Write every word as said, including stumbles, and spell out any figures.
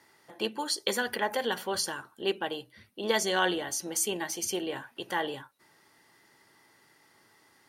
El tipus és el cràter La Fossa, Lipari, Illes Eòlies, Messina, Sicília, Itàlia.